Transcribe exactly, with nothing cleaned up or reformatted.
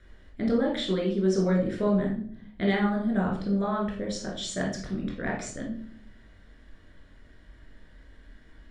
Intellectually he was a worthy foeman, and Allan had often longed for such sense coming to Rexton.